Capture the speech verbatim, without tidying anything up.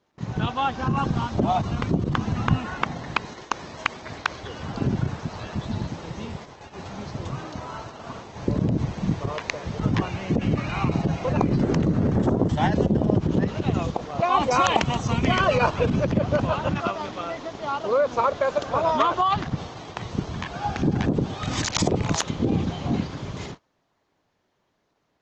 शाबाश शाबाश साठ पैंसठ